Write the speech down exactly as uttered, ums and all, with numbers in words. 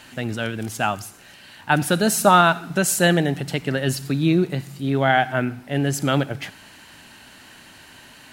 things over themselves. Um, so this uh, this sermon in particular is for you if you are um, in this moment of tr-